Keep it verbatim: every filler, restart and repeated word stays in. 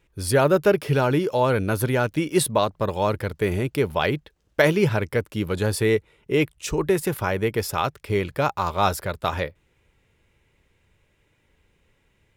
زیادہ تر کھلاڑی اور نظریاتی اس بات پر غور کرتے ہیں کہ وائٹ، پہلی حرکت کی وجہ سے ایک چھوٹے سے فائدے کے ساتھ کھیل کا آغاز کرتا ہے۔